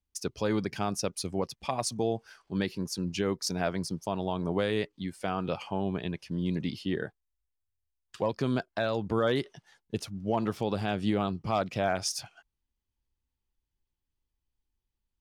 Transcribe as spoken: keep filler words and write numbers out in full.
to play with the concepts of what's possible while making some jokes and having some fun along the way, you found a home and a community here. Welcome, Elle Bright. It's wonderful to have you on the podcast.